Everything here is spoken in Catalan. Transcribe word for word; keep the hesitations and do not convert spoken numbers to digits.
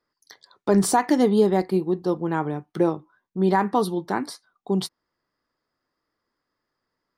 Pensà que devia haver caigut d'algun arbre, però, mirant pels voltants, constatà